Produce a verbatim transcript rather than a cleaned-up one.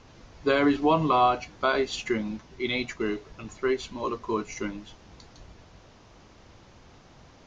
There is one large bass string in each group and three smaller chord strings.